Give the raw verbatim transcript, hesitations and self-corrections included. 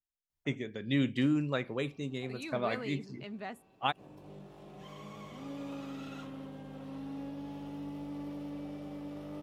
the new Dune like Awakening game that's coming out. Really like, invest. I